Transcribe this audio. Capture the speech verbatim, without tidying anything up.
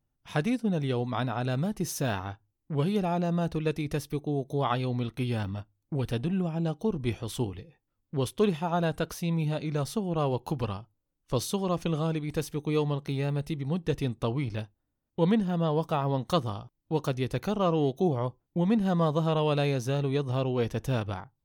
حديثنا اليوم عن علامات الساعة، وهي العلامات التي تسبق وقوع يوم القيامة وتدل على قرب حصوله، واصطلح على تقسيمها إلى صغرى وكبرى، فالصغرى في الغالب تسبق يوم القيامة بمدة طويلة، ومنها ما وقع وانقضى وقد يتكرر وقوعه، ومنها ما ظهر ولا يزال يظهر ويتتابع،